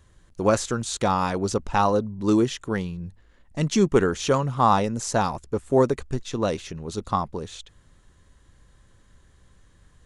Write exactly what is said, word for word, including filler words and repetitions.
The western sky was a pallid bluish-green, and Jupiter shone high in the south before the capitulation was accomplished.